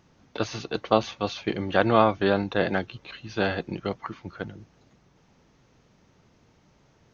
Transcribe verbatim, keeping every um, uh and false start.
Das ist etwas, was wir im Januar während der Energiekrise hätten überprüfen können.